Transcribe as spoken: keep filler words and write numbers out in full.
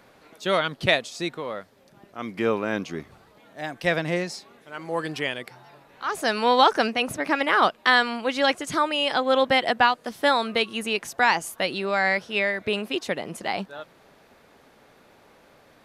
Sure, I'm Ketch Secor. I'm Gil Landry. And I'm Kevin Hayes. And I'm Morgan Janik. Awesome. Well, welcome. Thanks for coming out. Um, would you like to tell me a little bit about the film Big Easy Express that you are here being featured in today?